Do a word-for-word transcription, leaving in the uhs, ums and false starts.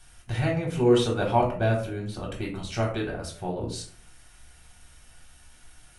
The hanging floors of the hot bathrooms are to be constructed as follows.